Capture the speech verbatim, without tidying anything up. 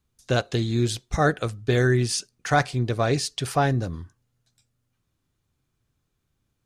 that they use part of Barry's tracking device to find them.